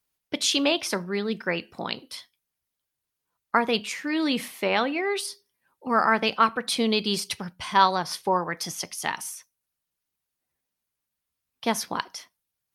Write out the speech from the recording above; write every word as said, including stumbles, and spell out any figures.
But she makes a really great point. Are they truly failures, or are they opportunities to propel us forward to success? Guess what?